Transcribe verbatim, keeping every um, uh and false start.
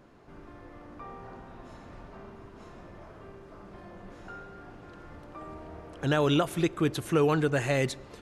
And now enough liquid to flow under the head